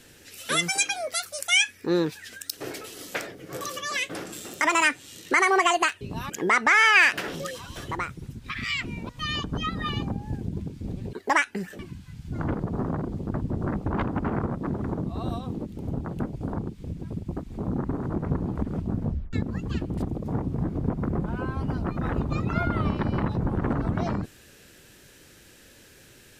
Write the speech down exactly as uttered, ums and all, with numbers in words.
Hmm. Aba na na. Mama mo magalit na. Baba. Baba. Baba.